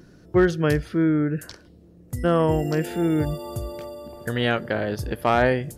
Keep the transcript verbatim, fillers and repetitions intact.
Where's my food? No, my food. Hear me out, guys. If I